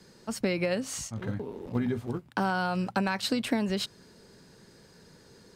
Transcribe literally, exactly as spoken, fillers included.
Las Vegas. Okay. Ooh. What do you do for work? Um, I'm actually transitioning